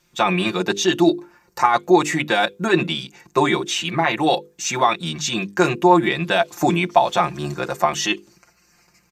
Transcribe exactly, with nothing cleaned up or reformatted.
让名额的制度，它过去的论理都有其脉络，希望引进更多元的妇女保障名额的方式。